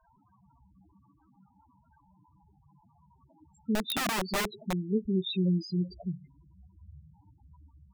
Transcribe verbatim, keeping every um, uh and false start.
Включи розетку, выключи розетку.